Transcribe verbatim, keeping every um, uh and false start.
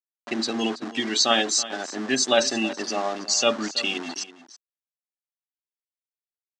into a little computer science, uh, and this lesson is on subroutines.